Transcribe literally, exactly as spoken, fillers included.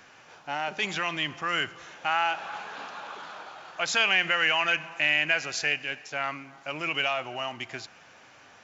Uh, things are on the improve. Uh, I certainly am very honoured, and as I said, it's um, a little bit overwhelmed because